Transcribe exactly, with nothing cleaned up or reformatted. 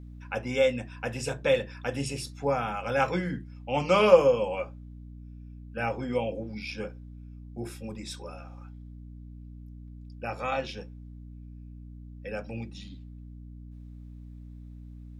à des haines, à des appels, à des espoirs, la rue en or, la rue en rouge, au fond des soirs. La rage, elle a bondi.